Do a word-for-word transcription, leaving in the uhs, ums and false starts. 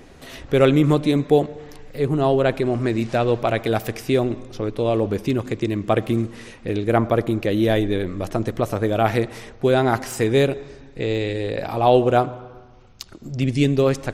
Pero al mismo tiempo es una obra que hemos meditado para que la afección, sobre todo a los vecinos que tienen parking, el gran parking que allí hay de bastantes plazas de garaje, puedan acceder eh, a la obra dividiendo esta